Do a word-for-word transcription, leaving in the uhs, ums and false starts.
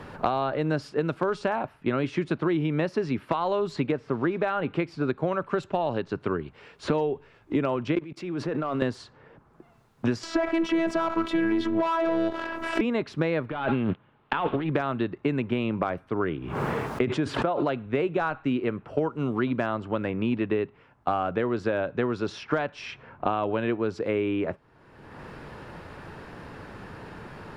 uh, in, this, in the first half. You know, he shoots a three, he misses, he follows, he gets the rebound, he kicks it to the corner, Chris Paul hits a three. So, you know, J V T was hitting on this. The second chance opportunities, while Phoenix may have gotten out-rebounded in the game by three, it just felt like they got the important rebounds when they needed it. Uh, there was a there was a stretch uh, when it was a